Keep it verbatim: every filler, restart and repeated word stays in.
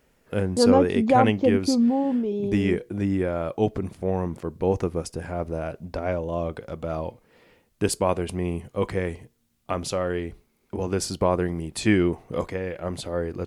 And so it kind of gives mots, mais... the the uh, open forum for both of us to have that dialogue about, this bothers me. Okay, I'm sorry. Well, this is bothering me too. Okay, I'm sorry. Let's